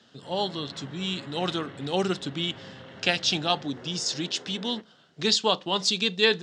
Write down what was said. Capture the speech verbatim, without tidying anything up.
In order to be, in order, in order to be catching up with these rich people, guess what? Once you get there,